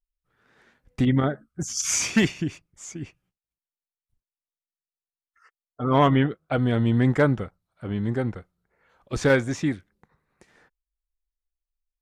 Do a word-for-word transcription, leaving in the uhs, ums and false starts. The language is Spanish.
Tima, sí, sí. No, a mí, a mí, a mí me encanta, a mí me encanta. O sea, es decir,